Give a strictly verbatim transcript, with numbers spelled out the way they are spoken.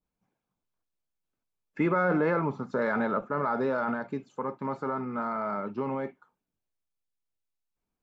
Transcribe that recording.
في بقى اللي هي المسلسلات، يعني الافلام العاديه، يعني اكيد اتفرجت مثلا آه، جون ويك.